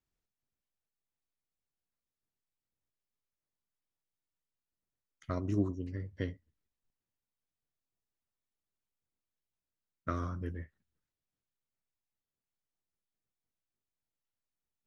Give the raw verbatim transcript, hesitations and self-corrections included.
아, 미국이네. 네. 아, 네네.